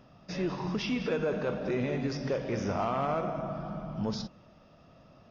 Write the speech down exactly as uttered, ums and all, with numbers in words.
ऐसी खुशी पैदा करते हैं जिसका इजहार मुस्कुराहट